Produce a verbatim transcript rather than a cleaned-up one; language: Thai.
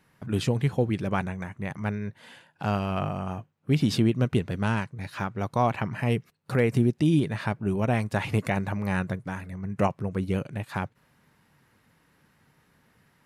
หรือช่วงที่โควิดระบาดหนักๆเนี่ยมันวิถีชีวิตมันเปลี่ยนไปมากนะครับแล้วก็ทำให้ creativity นะครับหรือว่าแรงใจในการทำงานต่างๆเนี่ยมันดรอปลงไปเยอะนะครับ